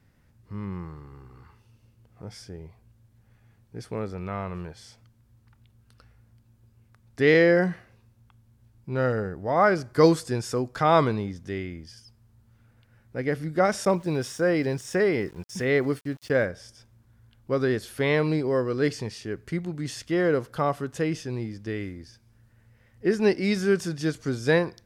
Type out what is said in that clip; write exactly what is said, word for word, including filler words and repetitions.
Hmm. Let's see. This one is anonymous. Dear Nerd, why is ghosting so common these days? Like, if you got something to say, then say it, and say it with your chest. Whether it's family or a relationship, people be scared of confrontation these days. Isn't it easier to just present